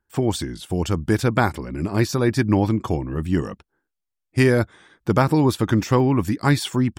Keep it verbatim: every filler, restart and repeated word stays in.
forces fought a bitter battle in an isolated northern corner of Europe. Here, the battle was for control of the ice-free